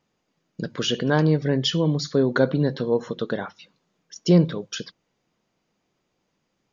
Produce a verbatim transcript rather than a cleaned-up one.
Na pożegnanie wręczyła mu swoją gabinetową fotografię, zdjętą przed